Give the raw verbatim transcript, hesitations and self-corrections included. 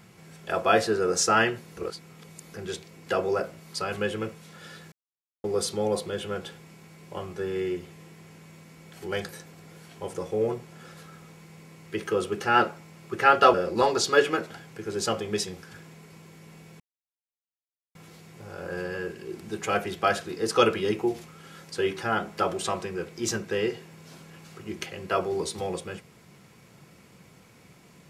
Our bases are the same, and just double that same measurement. The smallest measurement on the length of the horn, because we can't we can't double the longest measurement because there's something missing. Uh, the trophy is basically, it's got to be equal, so you can't double something that isn't there, but you can double the smallest measurement.